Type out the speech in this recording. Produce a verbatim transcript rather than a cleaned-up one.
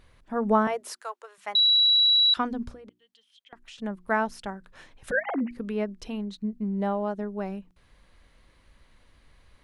Her wide scope of vengeance contemplated the destruction of Graustark if her end could be obtained n- no other way.